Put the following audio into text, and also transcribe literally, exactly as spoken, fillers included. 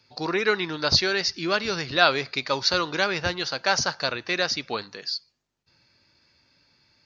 Ocurrieron inundaciones y varios deslaves que causaron graves daños a casas, carreteras y puentes.